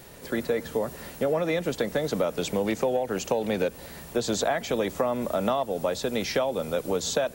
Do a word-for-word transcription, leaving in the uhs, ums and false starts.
Three takes, four. You know, one of the interesting things about this movie, Phil Walters told me that this is actually from a novel by Sidney Sheldon that was set